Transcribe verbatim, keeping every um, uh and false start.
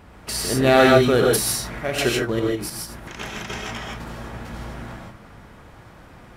And now you put pressure plates